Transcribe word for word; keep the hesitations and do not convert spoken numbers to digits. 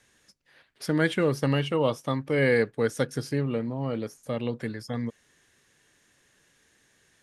Se me ha hecho, se me ha hecho bastante, pues, accesible, ¿no? El estarlo utilizando.